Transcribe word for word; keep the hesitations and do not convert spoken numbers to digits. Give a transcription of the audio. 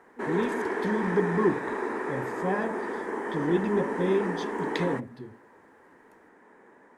Live through the book, and far to reading a page you can't.